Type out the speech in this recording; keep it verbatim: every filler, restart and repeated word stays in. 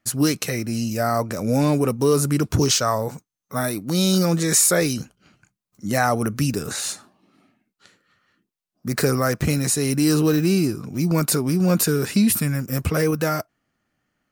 It's with K D, y'all. Got one with a buzzer beater push off. Like, we ain't gonna just say y'all would have beat us. Because like Penny said, it is what it is. We went to we went to Houston and, and played without